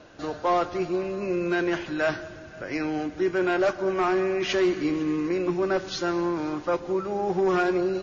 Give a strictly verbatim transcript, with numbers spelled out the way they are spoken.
نقاتهن نحلة فإن طبن لكم عن شيء منه نفسا فكلوه هنيئا